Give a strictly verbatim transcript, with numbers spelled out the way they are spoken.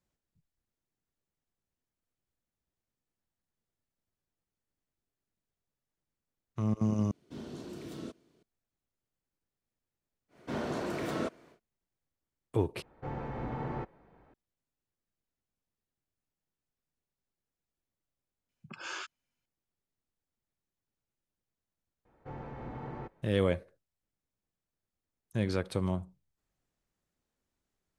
Hmm. Ok. Et ouais, exactement.